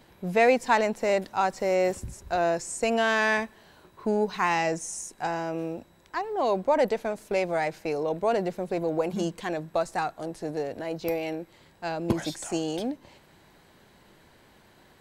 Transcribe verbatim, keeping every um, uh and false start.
Very talented artist, a singer who has, um, I don't know, brought a different flavor, I feel, or brought a different flavor when he kind of burst out onto the Nigerian uh, music burst scene. Out.